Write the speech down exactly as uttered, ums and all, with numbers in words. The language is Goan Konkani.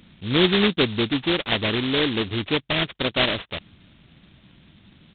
मेजणी पद्दतीचेर आदारिल्ले लघुचे पांच प्रकार आसतात.